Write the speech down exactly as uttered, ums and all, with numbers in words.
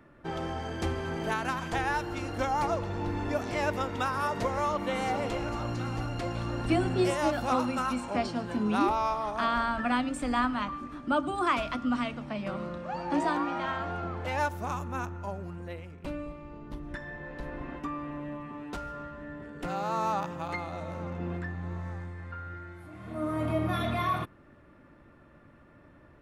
that I have you, girl. You're ever my world, Philippines will always be special to me. Uh, maraming salamat. Mabuhay at mahal ko kayo. Kamsahamnida. Ever my only love.